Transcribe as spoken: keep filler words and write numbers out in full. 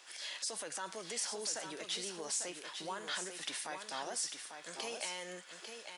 So for example, this whole set you actually will save one hundred fifty-five dollars. Okay, and